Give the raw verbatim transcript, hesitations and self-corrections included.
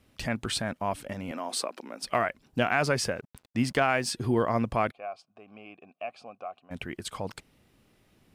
ten percent off any and all supplements. All right. Now, as I said, these guys who are on the podcast, they made an excellent documentary. It's called